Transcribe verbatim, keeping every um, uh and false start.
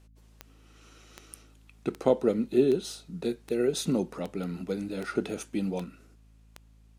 The problem is that there is no problem when there should have been one.